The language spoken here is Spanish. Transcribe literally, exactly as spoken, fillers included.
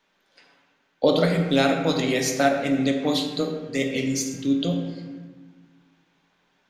Otro ejemplar podría estar en un depósito de el Instituto